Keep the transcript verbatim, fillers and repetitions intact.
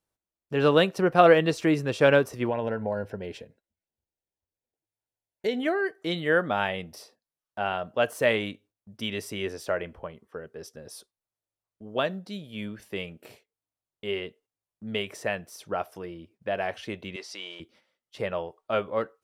There's a link to Propeller Industries in the show notes if you want to learn more information. In your in your mind, um, let's say D two C is a starting point for a business. When do you think it makes sense, roughly, that actually a D two C channel, uh, or